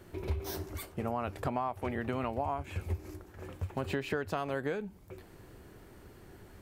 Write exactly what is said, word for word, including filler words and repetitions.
You don't want it to come off when you're doing a wash. Once your shirt's on there good,